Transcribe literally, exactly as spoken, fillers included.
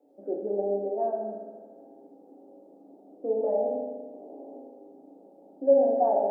สุดที่มันไม่ได้รู้ไหมเรื่องนั้นกลายเป็น